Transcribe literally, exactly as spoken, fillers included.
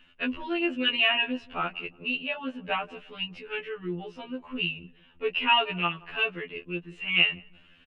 and pulling his money out of his pocket, Mitya was about to fling two hundred rubles on the queen, but Kalganov covered it with his hand.